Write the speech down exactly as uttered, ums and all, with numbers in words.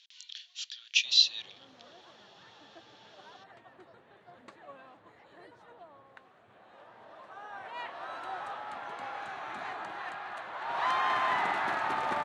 Включи серию.